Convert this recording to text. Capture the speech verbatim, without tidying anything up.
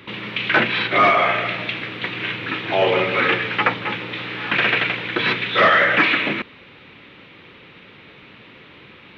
Uh, all in place. Sorry.